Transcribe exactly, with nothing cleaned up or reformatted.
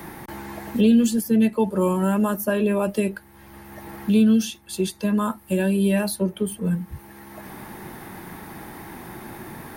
Linux izeneko programatzaile batek Linux sistema eragilea sortu zuen.